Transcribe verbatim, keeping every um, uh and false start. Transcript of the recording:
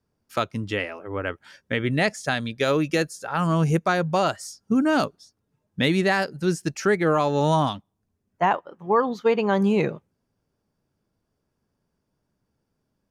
fucking jail or whatever. Maybe next time you go, he gets, I don't know, hit by a bus. Who knows? Maybe that was the trigger all along. That the world was waiting on you.